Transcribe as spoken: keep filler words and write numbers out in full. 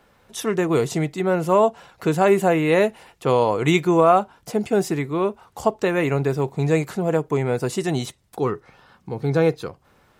출되고 열심히 뛰면서 그 사이사이에 저 리그와 챔피언스 리그, 컵 대회 이런 데서 굉장히 큰 활약 보이면서 시즌 이십 골 뭐 굉장했죠.